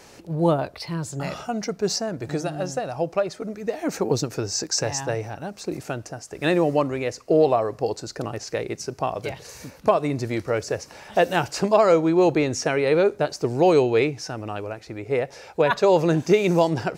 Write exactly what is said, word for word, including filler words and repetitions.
worked, hasn't it? one hundred percent, because mm. that, as I say, the whole place wouldn't be there if it wasn't for the success yeah. they had. Absolutely fantastic. And anyone wondering, yes, all our reporters can ice skate. It's a part of the, yes. part of the interview process. Uh, now, tomorrow we will be in Sarajevo. That's the royal we. Sam and I will actually be here, where Torvill and Dean won that